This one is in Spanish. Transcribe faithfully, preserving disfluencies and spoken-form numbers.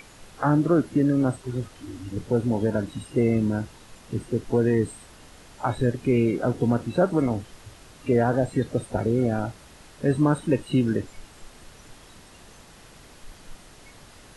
Android tiene unas cosas que le puedes mover al sistema, este, puedes hacer que automatizar, bueno, que haga ciertas tareas, es más flexible.